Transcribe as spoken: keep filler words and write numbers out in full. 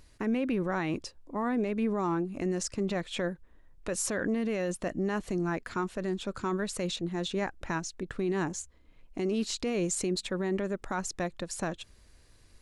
I may be right, or I may be wrong in this conjecture, but certain it is that nothing like confidential conversation has yet passed between us, and each day seems to render the prospect of such